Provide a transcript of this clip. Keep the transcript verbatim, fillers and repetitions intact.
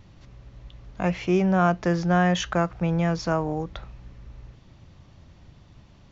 афина а ты знаешь как меня зовут